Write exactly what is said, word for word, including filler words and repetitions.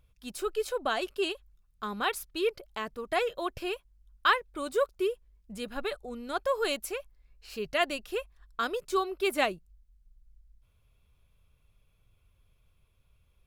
কিছু কিছু বাইকে আমার স্পিড এতটাই ওঠে আর প্রযুক্তি যেভাবে উন্নত হয়েছে সেটা দেখে আমি চমকে যাই।